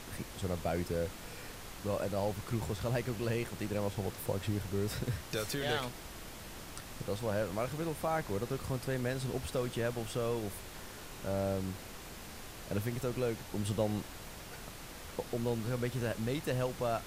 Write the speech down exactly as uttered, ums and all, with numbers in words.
ging zo naar buiten. Wel, en de halve kroeg was gelijk ook leeg, want iedereen was van wat de fuck is hier gebeurd. Ja, tuurlijk. Ja. Dat is wel heftig. Maar dat gebeurt wel vaak hoor, dat ook gewoon twee mensen een opstootje hebben of zo. Of, um, en dan vind ik het ook leuk om ze dan, om dan een beetje te, mee te helpen